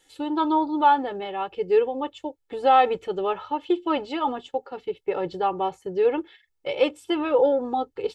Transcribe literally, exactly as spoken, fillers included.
Suyunda ne olduğunu ben de merak ediyorum ama çok güzel bir tadı var. Hafif acı ama çok hafif bir acıdan bahsediyorum. E, Etli ve o mak